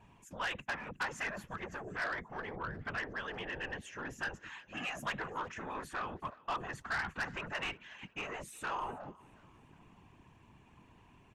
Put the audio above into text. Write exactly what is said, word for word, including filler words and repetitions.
It's like, I mean, I say this word, it's a very corny word, but I really mean it in its truest sense. He is like a virtuoso of his craft. I think that it, it is so